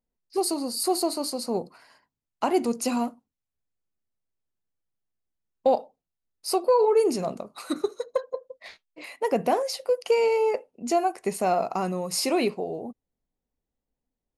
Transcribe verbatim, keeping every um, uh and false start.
そうそうそうそうそうそうそう。あれどっち派？お、そこはオレンジなんだ。なんか暖色系じゃなくてさ、あの、白い方。